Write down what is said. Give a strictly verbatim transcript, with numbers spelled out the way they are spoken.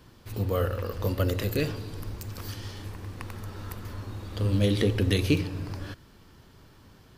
Uber company থেকে। তো মেইলটা একটু দেখি।